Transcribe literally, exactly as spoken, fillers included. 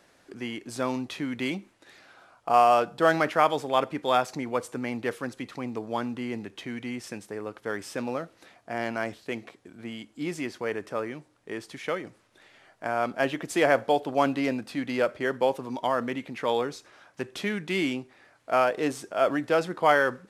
the Zone two D. Uh, during my travels, a lot of people ask me what's the main difference between the one D and the two D, since they look very similar. And I think the easiest way to tell you is to show you. Um, as you can see, I have both the one D and the two D up here. Both of them are MIDI controllers. The two D uh, is, uh, re does require